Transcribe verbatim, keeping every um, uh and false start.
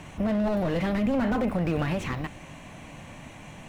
มันงงหมดเลยทั้งๆที่มันต้องเป็นคนดีลมาให้ฉันอะ